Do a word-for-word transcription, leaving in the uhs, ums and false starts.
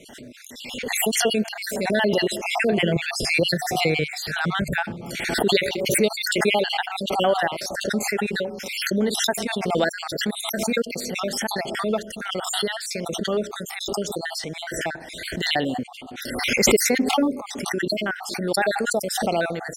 Cosa internacional de la Unión de los Estados de Salamanca, cuya ejecución sería la banda ahora está concebido como un espacio innovador, un espacio que se basa en las nuevas tecnologías y en los nuevos conceptos de la enseñanza de la lengua. Este centro constituirá un lugar a dudas para la Universidad